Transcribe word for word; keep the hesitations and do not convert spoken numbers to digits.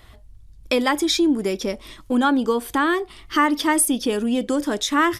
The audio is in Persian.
علتش این بوده که اونا میگفتن هر کسی که روی دو تا چرخ